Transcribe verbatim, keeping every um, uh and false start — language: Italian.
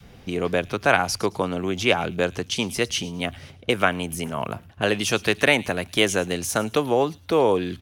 di Roberto Tarasco con Luigi Albert, Cinzia Cigna e Vanni Zinola. Alle diciotto e trenta alla chiesa del Santo Volto il